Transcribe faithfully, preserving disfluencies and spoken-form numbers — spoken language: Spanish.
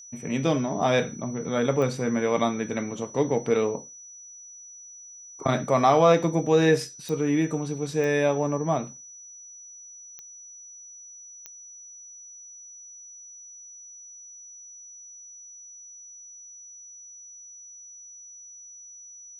Infinitos, ¿no? A ver, aunque la isla puede ser medio grande y tener muchos cocos, pero con, con agua de coco puedes sobrevivir como si fuese agua normal.